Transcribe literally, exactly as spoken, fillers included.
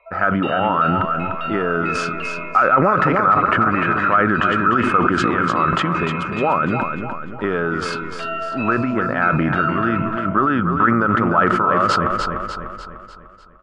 have you on is I, I want to take an opportunity to try to just really focus in on two things. One is Libby and Abby, to really, really bring them to life for us.